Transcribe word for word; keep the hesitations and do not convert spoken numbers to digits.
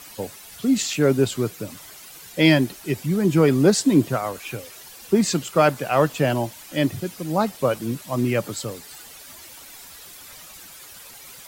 please share this with them. And if you enjoy listening to our show, please subscribe to our channel and hit the like button on the episodes.